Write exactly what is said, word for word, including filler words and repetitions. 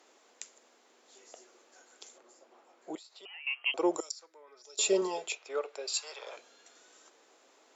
устинова подруга особого назначения, четвертая серия.